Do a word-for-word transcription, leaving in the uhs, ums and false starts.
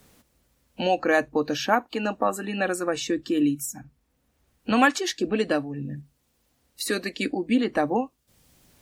Мокрые от пота шапки наползли на розовощекие лица. Но мальчишки были довольны. Все-таки убили того,